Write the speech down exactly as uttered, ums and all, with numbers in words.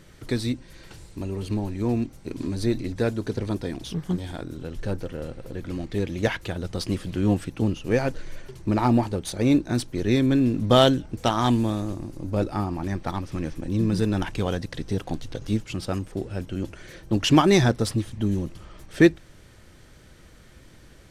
كازي مالوريزمون اليوم مازال إلداد دو ثمانية وثمانين معناها الكادر ريغلومونتير اللي يحكي على تصنيف الديون في تونس واحد من عام واحد وتسعين انسبيري من بال نتاع عام بال ان معناها نتاع عام ثمانية وثمانين مازلنا نحكيو على دي كريتير كونتيتاتيف باش نصنفوا هالديون. دونك اش معناها تصنيف الديون؟ فيت